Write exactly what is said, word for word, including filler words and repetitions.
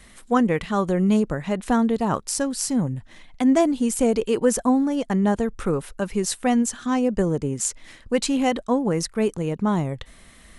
wondered how their neighbor had found it out so soon, and then he said it was only another proof of his friend's high abilities, which he had always greatly admired.